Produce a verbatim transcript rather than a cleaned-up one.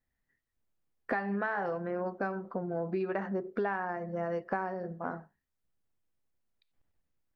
calmado, me evocan como vibras de playa, de calma.